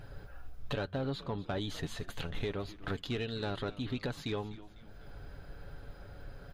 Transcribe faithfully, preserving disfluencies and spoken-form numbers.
Tratados con países extranjeros requieren la ratificación